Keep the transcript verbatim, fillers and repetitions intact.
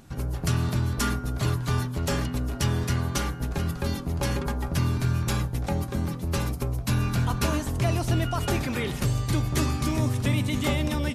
А поезд колесами по стыкам рельсов. Тук-тук-тук, третий день он